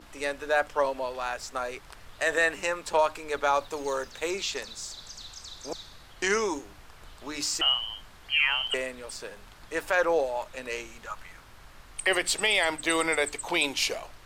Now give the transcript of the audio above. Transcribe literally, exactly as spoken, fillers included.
at the end of that promo last night, and then him talking about the word patience. What do we see Danielson, if at all, in A E W? If it's me, I'm doing it at the Queen show.